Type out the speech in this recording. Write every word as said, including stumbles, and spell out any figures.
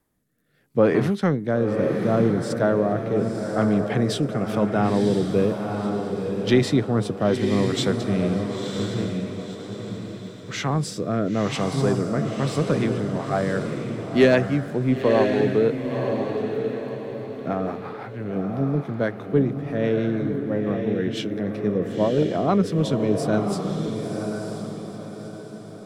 But if we're talking guys that value to skyrocket, I mean, Penny Sue kind of fell down a little bit. J C Horn surprised me going over thirteen. Rashawn, uh, not Rashawn Slater. Michael Parsons, I thought he was going to go higher. Yeah, he he fell out a little bit. Uh, I don't know. Looking back, Kwity Paye, right around where he should have gone Caleb Farley. Honestly, must have made sense.